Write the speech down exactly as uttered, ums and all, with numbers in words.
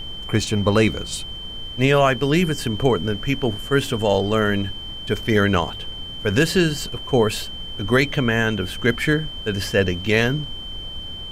Christian believers. Neil, I believe it's important that people, first of all, learn to fear not. For this is, of course, the great command of Scripture that is said again